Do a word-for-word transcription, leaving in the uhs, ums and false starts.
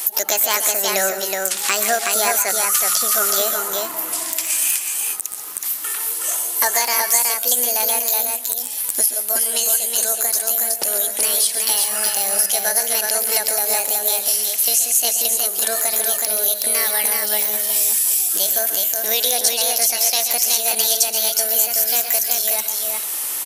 तो कैसे आप सभी लोग, आई होप कि आप सब आप सब ठीक होंगे होंगे अगर आप सैपलिंग लगा लगा के उसको बोन में से ग्रो करते हो तो इतना ही छोटा होता है। उसके बगल में दो ब्लॉक लगा देंगे, फिर से सैपलिंग को ग्रो करेंगे तो इतना बड़ा बड़ा। देखो देखो वीडियो अच्छी लगे तो सब्सक्राइब कर दीजिएगा, नहीं अच्छा लगे तो भी सब्सक्राइब कर दीजिएगा।